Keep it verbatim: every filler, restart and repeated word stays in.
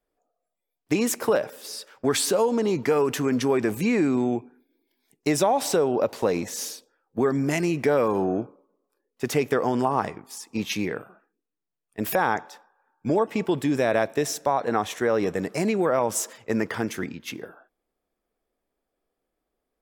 These cliffs, where so many go to enjoy the view, is also a place where many go to take their own lives each year. In fact, more people do that at this spot in Australia than anywhere else in the country each year.